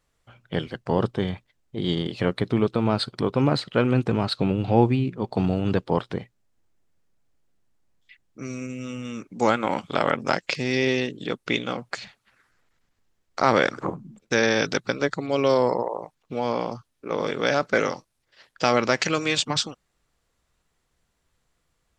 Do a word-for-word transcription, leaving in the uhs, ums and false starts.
el deporte, y creo que tú lo tomas, lo tomas realmente más como un hobby o como un deporte. Mm, bueno, la verdad que yo opino que, a ver, de- depende cómo lo, cómo lo vea, pero la verdad que lo mío es más un